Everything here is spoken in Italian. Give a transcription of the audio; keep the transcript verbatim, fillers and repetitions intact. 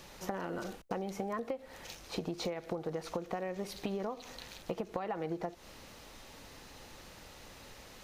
La mia insegnante ci dice appunto di ascoltare il respiro e che poi la meditazione